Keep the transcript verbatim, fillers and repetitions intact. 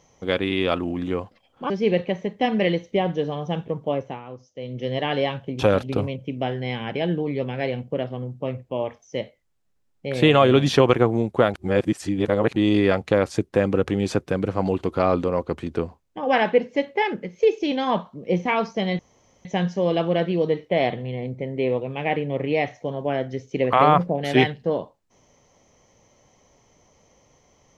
magari a luglio. Ma sì, perché a settembre le spiagge sono sempre un po' esauste, in generale anche gli Certo. stabilimenti balneari. A luglio magari ancora sono un po' in forze. Sì, no, io lo Eh, dicevo perché comunque anche me si dirà qui anche a settembre, primi di settembre fa molto caldo, no? Capito? No, guarda, per settembre, sì, sì, no, esauste nel senso lavorativo del termine, intendevo, che magari non riescono poi a gestire, perché Ah, comunque è un sì, evento